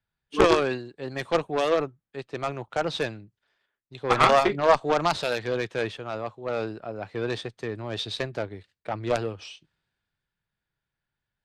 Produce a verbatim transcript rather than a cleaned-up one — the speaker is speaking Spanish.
Yo, el, el mejor jugador, este Magnus Carlsen, dijo que Ajá, no, va, sí. no va a jugar más al ajedrez tradicional, va a jugar al, al ajedrez este nueve sesenta que cambiás los